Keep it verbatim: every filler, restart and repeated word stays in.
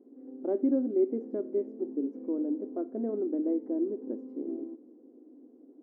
ప్రతిరోజు latest updates మీరు తెలుసుకోవాలంటే పక్కనే ఉన్న బెల్ ఐకాన్ని ప్రెస్ చేయండి.